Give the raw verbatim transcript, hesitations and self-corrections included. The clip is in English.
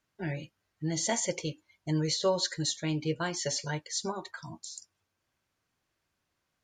All right. A necessity in resource-constrained devices like smart cards.